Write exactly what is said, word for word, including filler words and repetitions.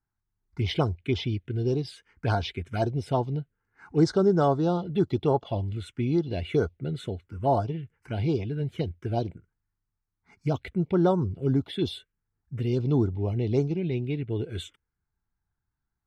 De slanke skipene deres behersket verdenshavene, og i Skandinavia dukket det opp handelsbyer der kjøpmenn solgte varer fra hele den kjente verden. Jakten på land og luksus drev nordboerne lenger og lenger både øst